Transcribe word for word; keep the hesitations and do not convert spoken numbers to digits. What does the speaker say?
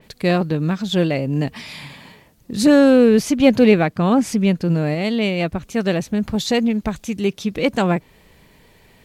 Cœur de Marjolaine. Je... C'est bientôt les vacances, c'est bientôt Noël et à partir de la semaine prochaine, une partie de l'équipe est en vacances.